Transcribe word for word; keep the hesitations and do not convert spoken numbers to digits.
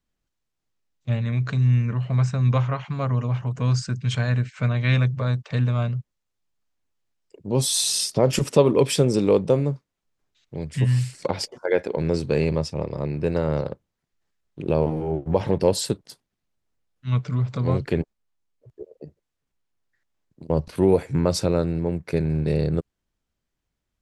يعني ممكن نروحوا مثلا بحر أحمر ولا بحر متوسط، مش عارف، فأنا جاي لك بقى تحل معانا. بص تعال نشوف طب الاوبشنز اللي قدامنا، مم. ونشوف احسن حاجه تبقى مناسبه ايه. مثلا عندنا لو بحر متوسط مطروح طبعا. ممكن مطروح مثلا، ممكن